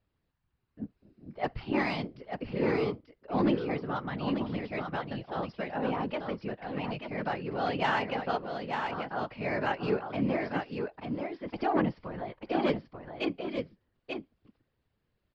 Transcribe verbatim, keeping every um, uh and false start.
a parent, a parent only cares about money, only, only cares, cares about money, only cares about, oh yeah, I guess I do kind of care about you. Well, yeah, I guess I'll, well, yeah, I guess I'll care about you. And there's about you, and there's this. I don't want to spoil it. I don't want to spoil it. It, it is. It.